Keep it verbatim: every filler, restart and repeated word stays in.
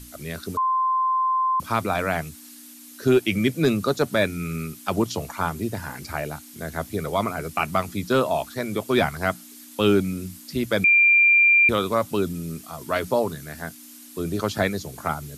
แบบนี้คือภาพร้ายแรงคืออีกนิดนึงก็จะเป็นอาวุธสงครามที่ทหารใช้ละนะครับเพียงแต่ว่ามันอาจจะตัดบางฟีเจอร์ออกเช่นยกตัวอย่างนะครับปืนที่เป็นที่เราเรียกว่าปืนไรเฟิลเนี่ยนะฮะปืนที่เขาใช้ในสงครามเนี่ย